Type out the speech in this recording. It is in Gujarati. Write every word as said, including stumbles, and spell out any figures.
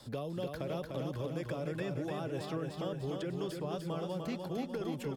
ગાઉના ખરાબ અનુભવને કારણે હું આ રેસ્ટોરન્ટમાં ભોજનનો સ્વાદ માણવાથી ખૂબ ડરું છું.